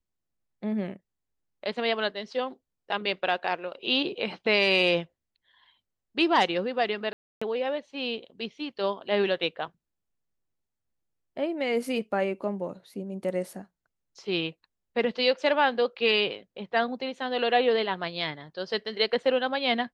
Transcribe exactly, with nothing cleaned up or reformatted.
Ujú. Ese me llamó la atención también para Carlos. Y este, vi varios, vi varios. En verdad, voy a ver si visito la biblioteca. Ey, me decís para ir con vos, si me interesa. Sí, pero estoy observando que están utilizando el horario de la mañana. Entonces tendría que ser una mañana